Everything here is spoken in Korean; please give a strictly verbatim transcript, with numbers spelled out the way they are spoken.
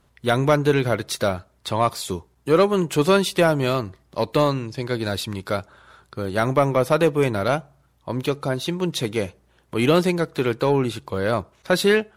양반들을 가르치다. 정학수. 여러분 조선시대 하면 어떤 생각이 나십니까? 그 양반과 사대부의 나라, 엄격한 신분체계, 뭐 이런 생각들을 떠올리실 거예요. 사실